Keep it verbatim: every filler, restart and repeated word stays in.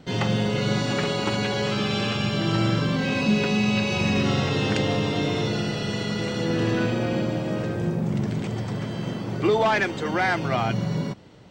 Blue item to Ramrod.